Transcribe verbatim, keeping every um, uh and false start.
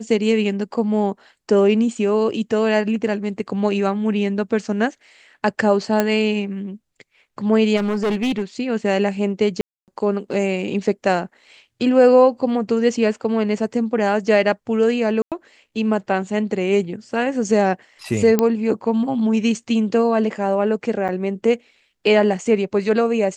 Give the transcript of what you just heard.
serie viendo cómo todo inició y todo era literalmente cómo iban muriendo personas a causa de, mm, ¿cómo diríamos? Del virus, ¿sí? O sea, de la gente ya con, eh, infectada. Y luego, como tú decías, como en esa temporada ya era puro diálogo y matanza entre ellos, ¿sabes? O sea, se Sí. volvió como muy distinto o alejado a lo que realmente era la serie. Pues yo lo vi así.